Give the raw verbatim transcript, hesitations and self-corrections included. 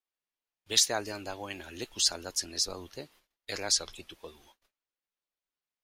Beste aldean dagoena lekuz aldatzen ez badute, erraz aurkituko dugu.